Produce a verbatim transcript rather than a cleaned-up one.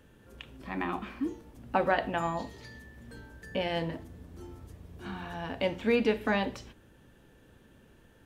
time out, a retinol in, uh, in three different